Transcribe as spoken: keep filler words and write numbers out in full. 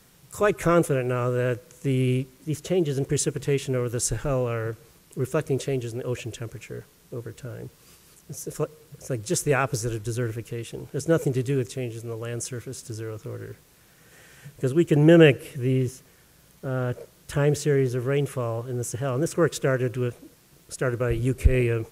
quite confident now that the, these changes in precipitation over the Sahel are reflecting changes in the ocean temperature over time. It's, it's like just the opposite of desertification. It has nothing to do with changes in the land surface to zeroth order. Because we can mimic these uh, time series of rainfall in the Sahel. And this work started with started by a U K uh,